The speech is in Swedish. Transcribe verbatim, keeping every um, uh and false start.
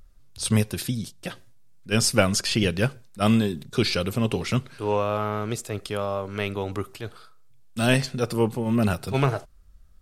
som heter Fika. Det är en svensk kedja. Den kursade för något år sedan. Då misstänker jag med en gång Brooklyn. Nej, detta var på Manhattan. På Manhattan.